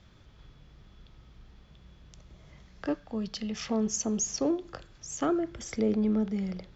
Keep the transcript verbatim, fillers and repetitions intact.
какой телефон samsung самой последней модели